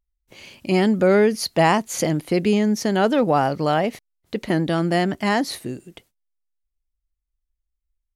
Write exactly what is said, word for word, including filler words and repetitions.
And birds, bats, amphibians, and other wildlife depend on them as food.